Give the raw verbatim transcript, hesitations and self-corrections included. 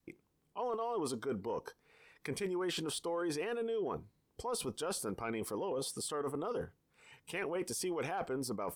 All in all, it was a good book. Continuation of stories and a new one. Plus, with Justin pining for Lois, the start of another. Can't wait to see what happens about